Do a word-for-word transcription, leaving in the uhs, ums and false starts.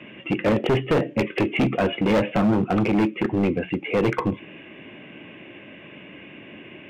Die älteste, explizit als Lehrsammlung angelegte universitäre Kunst